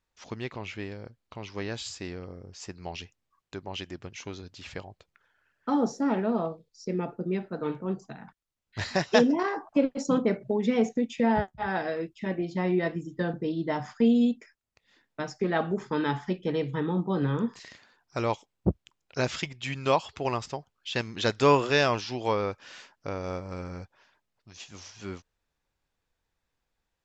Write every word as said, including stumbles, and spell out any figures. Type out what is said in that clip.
Premier, quand je vais, euh, quand je voyage, c'est euh, c'est de manger, de manger des bonnes choses différentes. Oh, ça alors, c'est ma première fois d'entendre ça. Et là, quels sont tes projets? Est-ce que tu as, euh, tu as déjà eu à visiter un pays d'Afrique? Parce que la bouffe en Afrique, elle est vraiment bonne, hein? Alors, l'Afrique du Nord pour l'instant, j'aime, j'adorerais un jour euh, euh, v- v-